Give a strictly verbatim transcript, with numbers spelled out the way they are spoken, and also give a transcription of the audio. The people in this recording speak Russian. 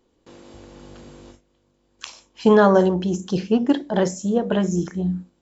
финал олимпийских игр россия бразилия